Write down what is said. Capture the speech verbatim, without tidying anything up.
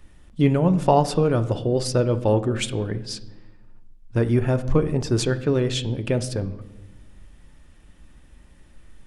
You know the falsehood of the whole set of vulgar stories that you have put into circulation against him.